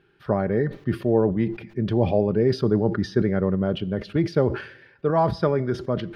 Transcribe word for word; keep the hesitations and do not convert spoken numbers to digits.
Friday before a week into a holiday, so they won't be sitting, I don't imagine, next week. So they're off selling this budget